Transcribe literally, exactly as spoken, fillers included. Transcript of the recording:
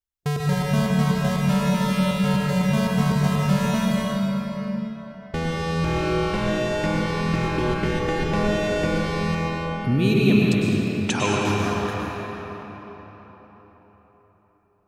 Medium tow truck.